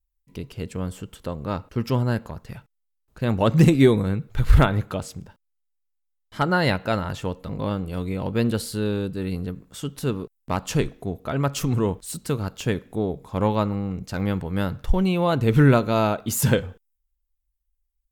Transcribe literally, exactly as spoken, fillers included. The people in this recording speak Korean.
개조한 수트던가 둘 중 하나일 것 같아요. 그냥 먼데기용은 백 퍼센트 아닐 것 같습니다. 하나 약간 아쉬웠던 건 여기 어벤져스들이 이제 수트 맞춰 입고 깔맞춤으로 수트 갖춰 입고 걸어가는 장면 보면 토니와 네뷸라가 있어요.